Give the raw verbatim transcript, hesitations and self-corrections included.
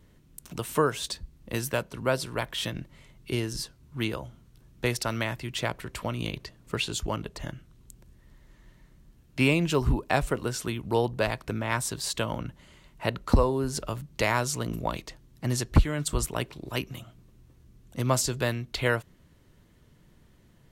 The first is that the resurrection is real, based on Matthew chapter twenty-eight, verses one to ten. The angel who effortlessly rolled back the massive stone had clothes of dazzling white, and his appearance was like lightning. It must have been terrifying.